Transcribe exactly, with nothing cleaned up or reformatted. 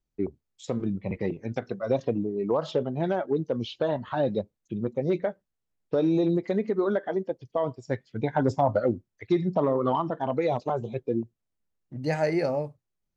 ايوه، خصوصا بالميكانيكيه، انت بتبقى داخل الورشه من هنا وانت مش فاهم حاجه في الميكانيكا، فاللي الميكانيكي بيقول لك عليه انت بتدفعه وانت ساكت، فدي حاجه صعبه قوي. اكيد انت لو لو عندك عربيه هتلاحظ الحته دي. دي حقيقة اه.